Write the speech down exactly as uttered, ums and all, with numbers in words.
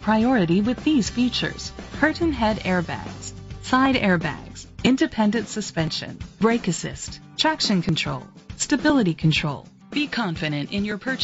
priority with these features: curtain head airbags, side airbags, independent suspension, brake assist, traction control, stability control. Be confident in your purchase.